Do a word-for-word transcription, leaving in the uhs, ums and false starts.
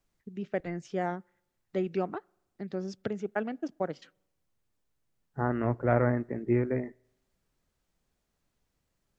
diferencia de idioma. Entonces, principalmente es por eso. Ah, no, claro, es entendible.